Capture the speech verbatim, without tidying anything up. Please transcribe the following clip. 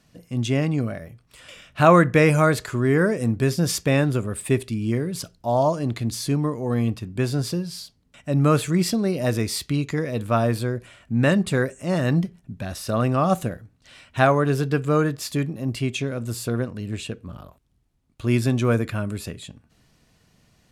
in January. Howard Behar's career in business spans over fifty years, all in consumer-oriented businesses, and most recently as a speaker, advisor, mentor, and best-selling author. Howard is a devoted student and teacher of the servant leadership model. Please enjoy the conversation.